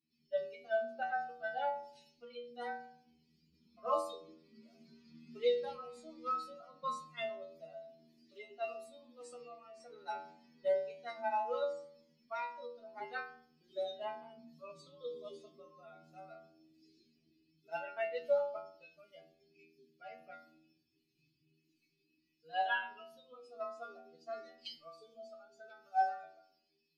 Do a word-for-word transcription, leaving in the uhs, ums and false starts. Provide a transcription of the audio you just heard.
dan kita harus taat kepada perintah Rasul, perintah Rasul Rasul Allah Subhanahu Wa Taala, perintah Rasulullah Sallallahu Alaihi Wasallam, dan kita harus patuh terhadap larangan Rasulullah Sallallahu Alaihi Wasallam. Larangan itu apa? Contohnya, baik pak. Larangan Rasulullah Sallallahu Alaihi Wasallam, misalnya Rasulullah Sallallahu Alaihi Wasallam melarang apa?